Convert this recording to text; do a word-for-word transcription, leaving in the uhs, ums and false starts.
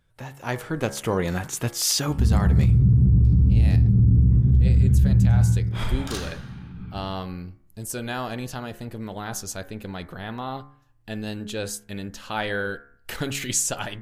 That I've heard that story, and that's that's so bizarre to me. Yeah, it, it's fantastic. Google it. Um, and so now anytime I think of molasses, I think of my grandma, and then just an entire countryside